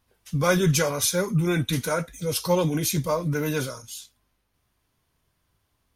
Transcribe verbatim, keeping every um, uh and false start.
Va allotjar la seu d'una entitat i l'Escola Municipal de Belles Arts.